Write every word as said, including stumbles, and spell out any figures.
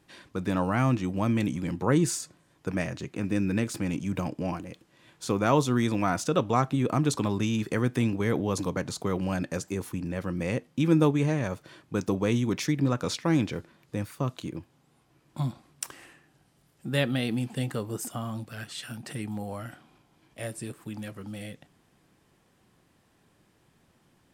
But then around you, one minute you embrace the magic, and then the next minute you don't want it. So that was the reason why instead of blocking you, I'm just going to leave everything where it was and go back to square one as if we never met, even though we have. But the way you were treating me like a stranger, then fuck you. Mm. That made me think of a song by Shantae Moore, As If We Never Met.